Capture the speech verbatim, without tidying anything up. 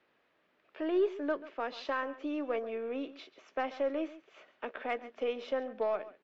Please look for Shanti when you reach Specialists Accreditation Board.